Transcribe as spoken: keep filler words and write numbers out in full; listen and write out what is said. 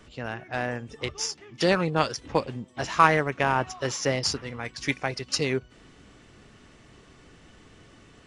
you know, and it's generally not as put in as high a regard as, say, something like Street Fighter two.